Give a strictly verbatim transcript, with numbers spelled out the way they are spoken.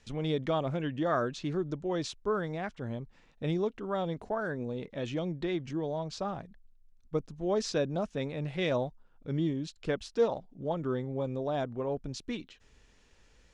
When he had gone a hundred yards, he heard the boys spurring after him, and he looked around inquiringly as young Dave drew alongside. But the boys said nothing, and Hale, amused, kept still, wondering when the lad would open speech.